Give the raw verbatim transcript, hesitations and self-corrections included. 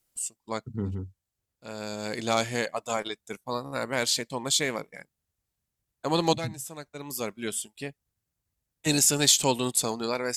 Hı kulaklıktır. hı. Eee ilahi adalettir falan. Abi her şey tonla şey var yani. Ama da modern insan haklarımız var biliyorsun ki. Her insanın eşit olduğunu savunuyorlar